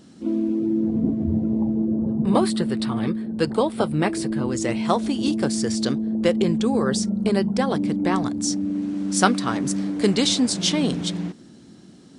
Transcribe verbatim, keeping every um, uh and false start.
Most of the time, the Gulf of Mexico is a healthy ecosystem that endures in a delicate balance. Sometimes conditions change